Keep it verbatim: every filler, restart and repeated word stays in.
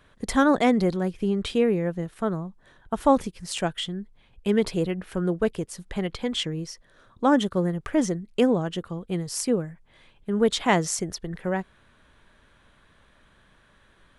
The tunnel ended like the interior of a funnel, a faulty construction, imitated from the wickets of penitentiaries, logical in a prison, illogical in a sewer, and which has since been corrected.